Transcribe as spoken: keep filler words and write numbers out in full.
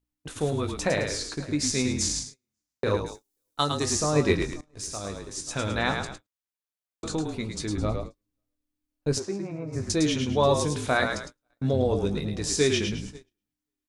form of test could be seen still undecided. Turn out, talking to her as seeming indecision was in fact more than indecision.